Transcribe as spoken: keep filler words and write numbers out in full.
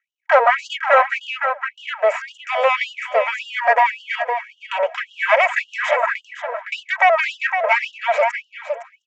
എനിക്ക്